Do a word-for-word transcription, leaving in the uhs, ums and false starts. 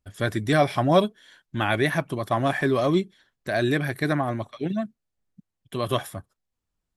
فتديها الحمار مع الريحه، بتبقى طعمها حلو قوي. تقلبها كده مع المكرونه، بتبقى تحفه.